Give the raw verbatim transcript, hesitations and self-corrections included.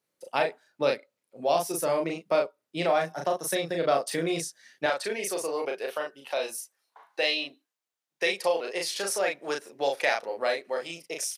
I, like, Was is Omi, but, you know, I, I thought the same thing about Toonies. Now, Toonies was a little bit different because they... They told it. It's just like with Wolf Capital, right? Where he ex-